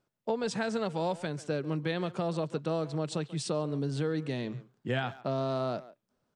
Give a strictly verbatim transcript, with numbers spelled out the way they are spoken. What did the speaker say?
Ole Miss has enough offense that when Bama calls off the dogs, much like you saw in the Missouri game. Yeah. Uh,